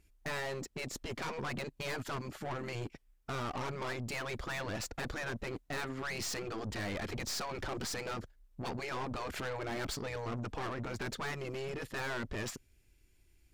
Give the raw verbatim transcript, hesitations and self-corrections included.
and it's become like an anthem for me uh, on my daily playlist. I play that thing every single day. I think it's so encompassing of what we all go through, and I absolutely love the part where it goes, that's when you need a therapist.